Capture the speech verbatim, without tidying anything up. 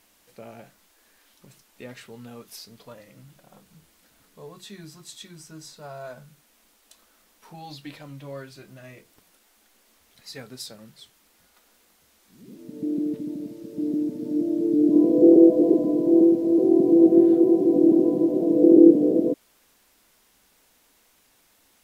with, uh, with the actual notes and playing. Um, well, we'll choose. Let's choose this. Uh, Pools become doors at night. See how this sounds.